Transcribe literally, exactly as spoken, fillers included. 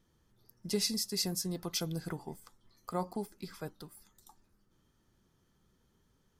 Dziesięć tysięcy niepotrzebnych ruchów, kroków i chwytów.